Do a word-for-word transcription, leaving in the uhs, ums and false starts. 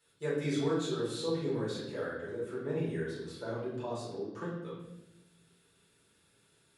Yet these works are of so humorous a character that for many years it was found impossible to print them.